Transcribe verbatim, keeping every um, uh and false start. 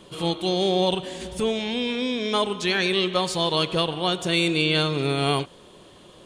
فطور ثم ارجع البصر كرتين ينقلب